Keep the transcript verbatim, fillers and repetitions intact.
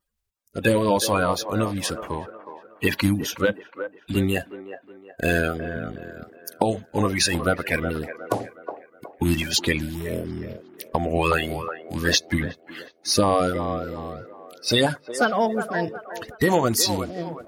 Og derudover så er jeg også underviser på F G U's weblinje, øh, og underviser i Webakademiet ude i de forskellige øh, områder i, i Vestby. Så, øh, så ja. Så en Aarhusmand. Det må man sige.